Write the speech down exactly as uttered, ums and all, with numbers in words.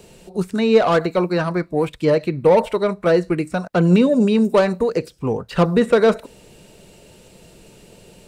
उसने ये आर्टिकल को यहाँ पे पोस्ट किया है कि docs token price prediction, a new meme coin to explore. छब्बीस अगस्त